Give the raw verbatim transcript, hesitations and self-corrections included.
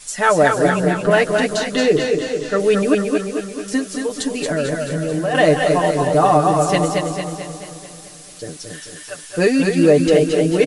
However, you neglected to do. For when you are sensible to the earth, and Yoletta had called the dog and sent it food you had taken with